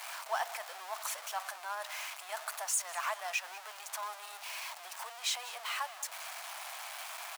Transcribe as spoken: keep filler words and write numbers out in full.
وأكد أن وقف إطلاق النار يقتصر على جنوب الليطاني لكل شيء حد.